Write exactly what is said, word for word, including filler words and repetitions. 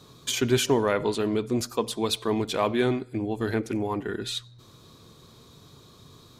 Its traditional rivals are Midlands clubs West Bromwich Albion and Wolverhampton Wanderers.